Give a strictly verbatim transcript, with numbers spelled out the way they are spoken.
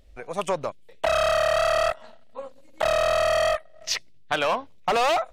어서 줬다. Hello hello